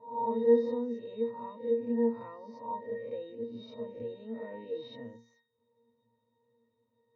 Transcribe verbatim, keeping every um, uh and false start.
On the song gave conflicting accounts of the tale, each containing variations.